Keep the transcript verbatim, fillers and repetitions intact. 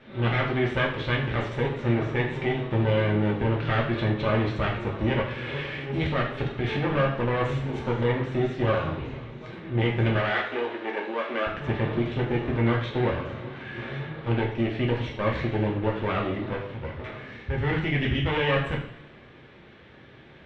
Wir haben natürlich selbstverständlich als Gesetz, wenn das Gesetz gilt und eine demokratische Entscheidung ist zu akzeptieren. Ich glaube, für die Befürworter war das Problem dieses Jahr. Wir hätten einmal angeschaut, wie der Buchmarkt sich entwickelt hat in den nächsten Jahren. Und ob die vielen Versprechungen im Buch alle eingetroffen werden. Befürchtungen, die bleiben ja jetzt.